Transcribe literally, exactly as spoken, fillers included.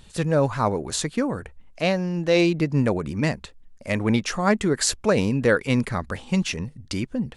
to know how it was secured, and they didn't know what he meant. And when he tried to explain, their incomprehension deepened.